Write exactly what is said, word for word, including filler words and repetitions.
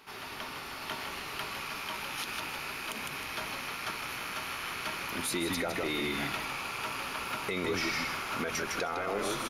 You see it's got the English metric dials.